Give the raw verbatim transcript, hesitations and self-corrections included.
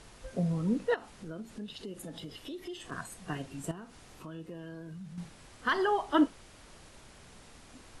Und ja, sonst wünsche ich dir jetzt natürlich viel, viel Spaß bei dieser Folge. Hallo und